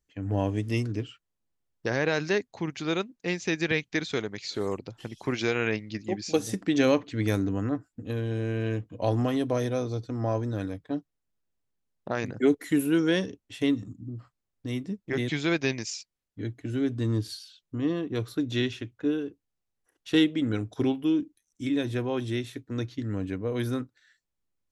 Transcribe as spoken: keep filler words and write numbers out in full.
Ya, mavi değildir. Ya herhalde kurucuların en sevdiği renkleri söylemek istiyor orada. Hani kurucuların rengi Çok gibisinden. basit bir cevap gibi geldi bana. Ee, Almanya bayrağı zaten mavi, ne alaka? Aynen. Gökyüzü ve şey neydi? Diğer, Gökyüzü ve deniz. gökyüzü ve deniz mi? Yoksa C şıkkı, şey bilmiyorum. Kurulduğu il acaba o C şıkkındaki il mi acaba? O yüzden